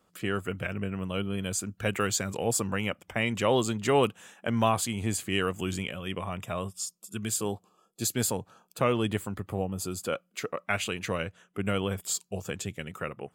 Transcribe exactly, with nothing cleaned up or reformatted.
fear of abandonment and loneliness. And Pedro sounds awesome, bringing up the pain Joel has endured and masking his fear of losing Ellie behind Cal's dismissal. Dismissal. Totally different performances to Tr- Ashley and Troy, but no less authentic and incredible.